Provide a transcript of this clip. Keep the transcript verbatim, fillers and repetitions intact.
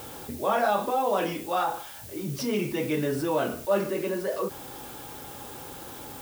Wale ambao wali wa nchi ilitengenezewa walitengeneza